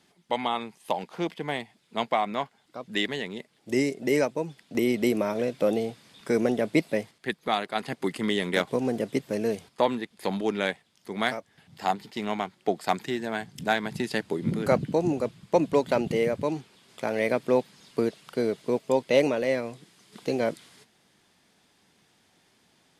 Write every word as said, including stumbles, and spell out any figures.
ประมาณสองคืบใช่ไหมน้องปาล์มเนาะครับดีไหมอย่างนี้ดีดีครับผมดีดีมากเลยตัวนี้คือมันจะปิดไปผิดกว่าการใช้ปุ๋ยเคมีอย่างเดียวเพราะมันจะปิดไปเลยต้นจะสมบูรณ์เลยถูกไหมถามจริงๆเรามาปลูกสามที่ใช่ไหมได้ไหมที่ใช้ปุ๋ยพืชกับผมกับผมปลูกสามที่ครับผมครั้งแรกก็ปลูกพืชคือปลูกปลูกแตงมาแล้วถึงกับ